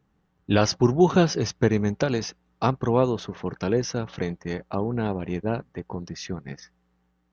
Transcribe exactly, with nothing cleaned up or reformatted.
Las burbujas experimentales han probado su fortaleza frente a una variedad de condiciones.